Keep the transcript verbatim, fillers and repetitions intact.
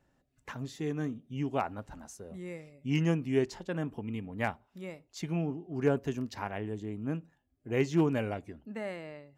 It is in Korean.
당시에는 이유가 안 나타났어요. 예. 이 년 뒤에 찾아낸 범인이 뭐냐? 예. 지금 우리한테 좀 잘 알려져 있는 레지오넬라균. 네.